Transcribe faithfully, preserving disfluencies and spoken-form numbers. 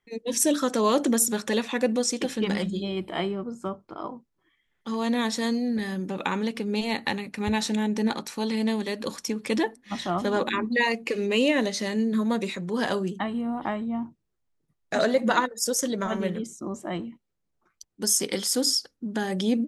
نفس الخطوات بس باختلاف حاجات بسيطة في المقادير. الكميات، ايوه بالظبط اه. هو انا عشان ببقى عامله كميه، انا كمان عشان عندنا اطفال هنا ولاد اختي وكده، ما شاء فببقى الله. عامله كميه علشان هما بيحبوها قوي. ايوه ايوه. اقول لك بقى عشان على الصوص اللي قولي لي بعمله. الصوص، ايوه. بصي الصوص بجيب